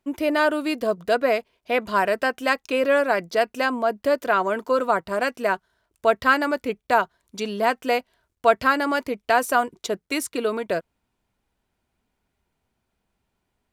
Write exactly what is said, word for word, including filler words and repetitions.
पंथेनारुवी धबधबे हे भारतांतल्या केरळ राज्यांतल्या मध्य त्रावणकोर वाठारांतल्या पठानमथिट्टा जिल्ह्यांतले पठानमथिट्टासावन छत्तीस किलोमीटर.